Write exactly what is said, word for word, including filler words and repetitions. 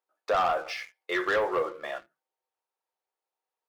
Dodge, a railroad man.